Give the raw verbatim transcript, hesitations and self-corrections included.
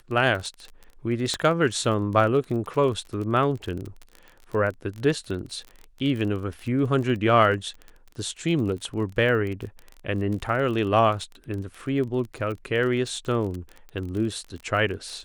last, we discovered some by looking close to the mountain, for at the distance, even of a few hundred yards, the streamlets were buried and entirely lost in the friable calcareous stone and loose detritus.